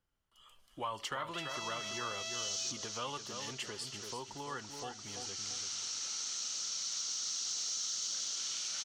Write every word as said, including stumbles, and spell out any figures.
While traveling throughout Europe, he developed an interest in folklore and folk music.